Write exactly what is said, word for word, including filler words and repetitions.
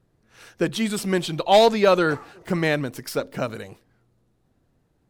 that Jesus mentioned all the other commandments except coveting.